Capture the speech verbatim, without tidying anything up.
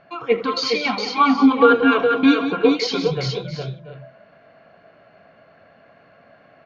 est aussi un poison d'honneur pire que l'oxyde.